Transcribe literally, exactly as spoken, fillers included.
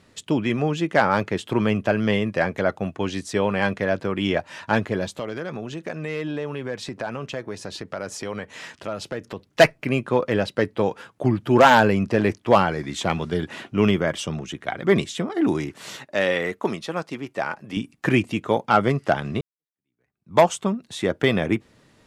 Studi musica anche strumentalmente, anche la composizione, anche la teoria, anche la storia della musica nelle università. Non c'è questa separazione tra l'aspetto tecnico e l'aspetto culturale, intellettuale, diciamo, dell'universo musicale. Benissimo, e lui eh, comincia l'attività di critico a vent'anni. Boston si è appena ripreso